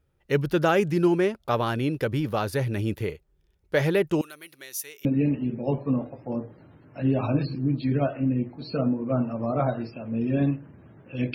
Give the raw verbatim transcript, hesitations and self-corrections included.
इब्तदाई दिनों में क़वानीन कभी वाज़ेह नहीं थे। पहले टूर्नामेंट में से milyan iyo boqol kun oo qofood ayaa halis ugu jira inay ku saamoobaan abaaraha ay saameeyeen